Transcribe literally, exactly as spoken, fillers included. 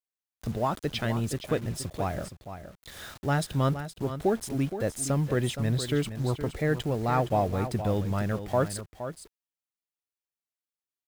to block the Chinese equipment supplier. Last month, reports leaked that some British ministers were prepared to allow Huawei to build minor parts